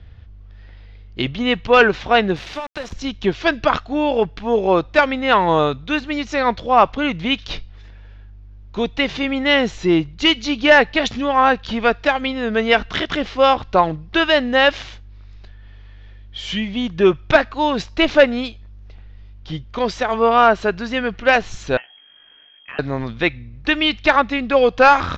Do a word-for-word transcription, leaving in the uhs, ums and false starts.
Et Binépaul fera une fantastique fin de parcours pour terminer en douze minutes cinquante-trois après Ludwig. Côté féminin, c'est Djedjiga Kachnoura qui va terminer de manière très très forte en deux vingt-neuf. Suivi de Paco Stéphanie qui conservera sa deuxième place avec deux minutes quarante et une de retard.